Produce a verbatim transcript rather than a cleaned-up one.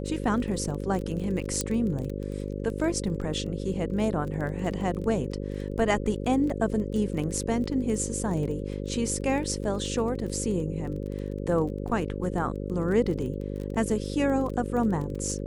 She found herself liking him extremely. The first impression he had made on her had had weight, but at the end of an evening spent in his society, she scarce fell short of seeing him, though quite without luridity, as a hero of romance.